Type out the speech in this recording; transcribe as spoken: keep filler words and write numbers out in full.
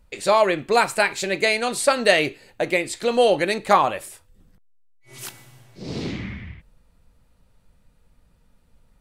are in blast action again on Sunday against Glamorgan in Cardiff.